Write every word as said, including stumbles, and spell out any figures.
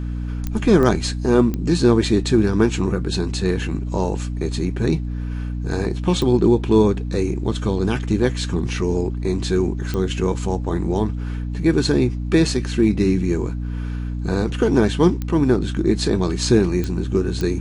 Okay, right, um, this is obviously a two-dimensional representation of A T P. Uh, it's possible to upload a what's called an ActiveX control into AccelerStore four point one to give us a basic three D viewer. Uh, it's quite a nice one, probably not as good, it's, well, it certainly isn't as good as the